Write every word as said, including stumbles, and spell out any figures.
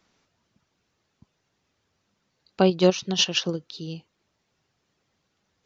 пойдешь на шашлыки